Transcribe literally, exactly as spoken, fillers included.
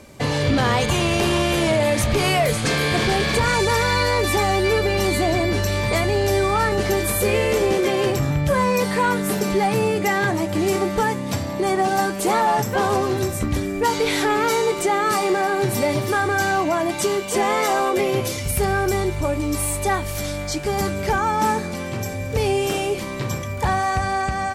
My ears pierced, I put diamonds and rubies in. Anyone could see me play across the playground. I can even put little telephones right behind the diamonds. Then if Mama wanted to tell me some important stuff, she could call